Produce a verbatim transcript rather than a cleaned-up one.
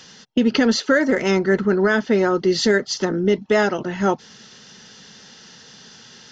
He becomes further angered when Raphael deserts them mid-battle to help